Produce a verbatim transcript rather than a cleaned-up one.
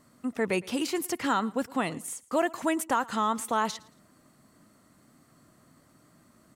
for vacations to come with Quince. Go to quince dot com slash